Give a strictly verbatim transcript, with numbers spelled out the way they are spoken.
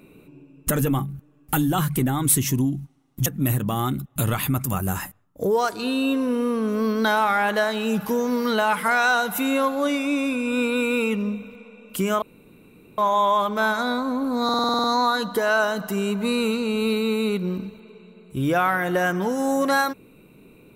तर्जमा, अल्लाह के नाम से शुरू जब मेहरबान रहमत वाला है। व इन्ना अलैकुम लहाफिज़ीन किरामन कातिबीन यअलमून